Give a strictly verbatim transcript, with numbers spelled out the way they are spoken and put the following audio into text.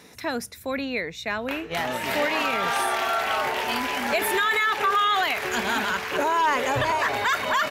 Toast forty years, shall we? Yes. forty years. It's non-alcoholic. Good, okay.